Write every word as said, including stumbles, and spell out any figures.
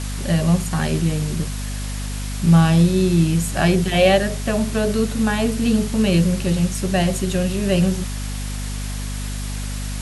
é, lançar ele ainda. Mas a ideia era ter um produto mais limpo mesmo, que a gente soubesse de onde vem os